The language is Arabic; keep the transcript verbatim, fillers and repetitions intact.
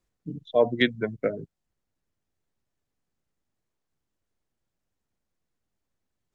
صعب جدا فعلا.